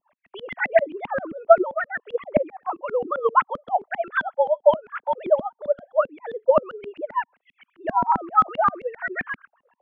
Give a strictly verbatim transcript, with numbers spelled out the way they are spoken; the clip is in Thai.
เสียอะไรอย่างนี้มึงก็รู้ว่าถ้าเสียอะไรอย่างนี้มึงก็รู้มึงรู้ว่าคุณตกใจมากแล้วกูก็โกรธมากกูไม่รู้ว่ากูจะโกรธยังหรือโกรธมึงนี่นะยอมยอมยอมอยู่แล้วนะ